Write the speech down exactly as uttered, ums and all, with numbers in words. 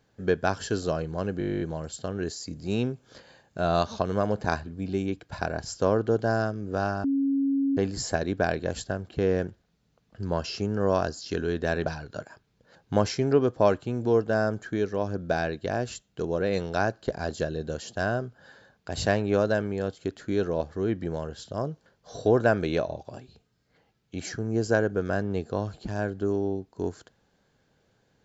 به بخش زایمان بیمارستان رسیدیم، خانمم رو تحویل یک پرستار دادم و خیلی سریع برگشتم که ماشین رو از جلوی در بردارم. ماشین رو به پارکینگ بردم. توی راه برگشت دوباره انقدر که عجله داشتم، قشنگ یادم میاد که توی راهروی بیمارستان خوردم به یه آقایی. ایشون یه ذره به من نگاه کرد و گفت